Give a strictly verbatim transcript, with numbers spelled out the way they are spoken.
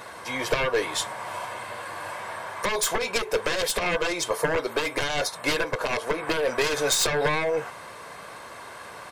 used R Vs. Folks, we get the best R Vs before the big guys to get them because we've been in business so long.